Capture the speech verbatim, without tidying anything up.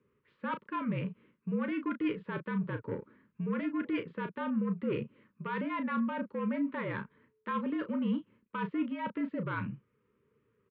ᱥᱟᱵ ᱠᱟᱜ ᱢᱮ ᱢᱚᱬᱮ ᱜᱚᱴᱮᱡ ᱥᱟᱛᱟᱢ ᱛᱟᱠᱚ, ᱢᱚᱬᱮ ᱜᱚᱴᱮᱡ ᱥᱟᱛᱟᱢ ᱢᱚᱫᱽᱫᱷᱮ ᱵᱟᱨᱭᱟ ᱱᱟᱢᱵᱟᱨ ᱠᱚᱢ ᱮᱱ ᱛᱟᱭᱟ, ᱛᱟᱦᱞᱮ ᱩᱱᱤ ᱯᱟᱥᱮ ᱜᱮᱭᱟᱯᱮ ᱥᱮ ᱵᱟᱝ?